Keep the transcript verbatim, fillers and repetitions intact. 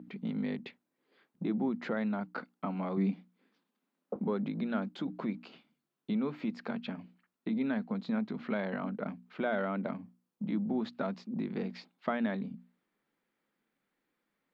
to him head. They both try knack am away, but the Guinea too quick. E no fit catch am. The Guinea continue to fly around am, fly around am. The bull start dey vex. Finally,